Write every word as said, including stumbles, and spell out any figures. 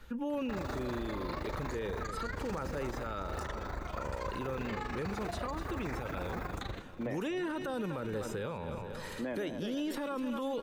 일본 그 예컨대 사토 마사이사 어, 이런 외무성 차원급 인사가요. 네. 무례하다는 말을 했어요. 네. 그러니까 이 사람도